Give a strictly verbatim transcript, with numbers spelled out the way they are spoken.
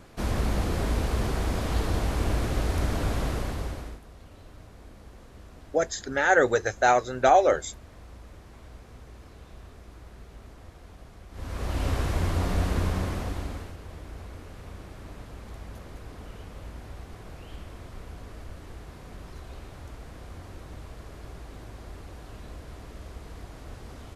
What's the matter with a thousand dollars?